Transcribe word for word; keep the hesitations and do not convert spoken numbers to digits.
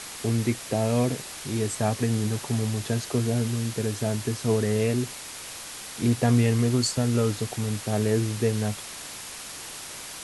un dictador y estaba aprendiendo como muchas cosas muy interesantes sobre él. Y también me gustan los documentales de